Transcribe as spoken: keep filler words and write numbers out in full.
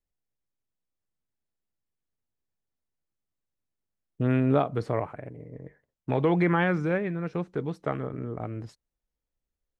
مم، لا بصراحة يعني. الموضوع جه معايا ازاي؟ ان انا شفت بوست عن عن